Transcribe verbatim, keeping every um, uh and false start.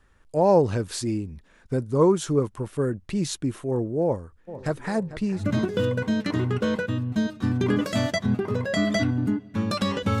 All have seen that those who have preferred peace before war have had peace.